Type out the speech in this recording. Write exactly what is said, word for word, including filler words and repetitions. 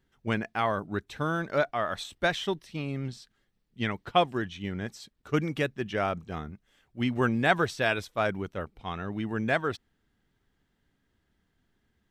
when our return, uh, our special teams, you know, coverage units couldn't get the job done. We were never satisfied with our punter. We were never